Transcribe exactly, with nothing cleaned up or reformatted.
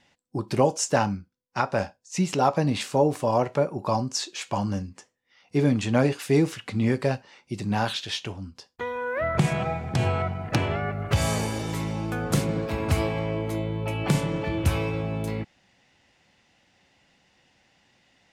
Und trotzdem, eben, sein Leben ist voll Farben und ganz spannend. Ich wünsche euch viel Vergnügen in der nächsten Stunde.